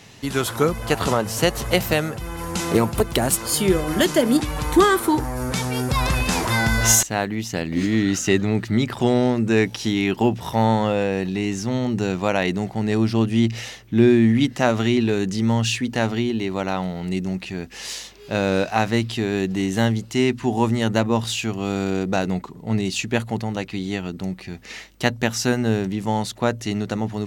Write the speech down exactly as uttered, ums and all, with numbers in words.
Kaléidoscope quatre-vingt-dix-sept F M et en podcast sur le tamis point info. Salut, salut, c'est donc Micro-ondes qui reprend euh, les ondes, voilà, et donc on est aujourd'hui le huit avril, dimanche huit avril, et voilà, on est donc euh, euh, avec euh, des invités pour revenir d'abord sur, euh, bah donc on est super content d'accueillir donc euh, quatre personnes euh, vivant en squat, et notamment pour nous